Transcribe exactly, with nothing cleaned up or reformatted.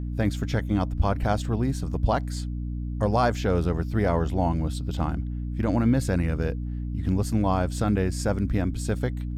Thanks for checking out the podcast release of The Plex. Our live show is over three hours long most of the time. If you don't want to miss any of it, you can listen live Sundays, seven p.m. Pacific,